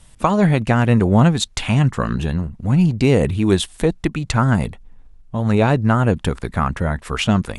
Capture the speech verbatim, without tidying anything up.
Father had got into one of his tantrums, and when he did, he was fit to be tied. Only I'd not have took the contract for something.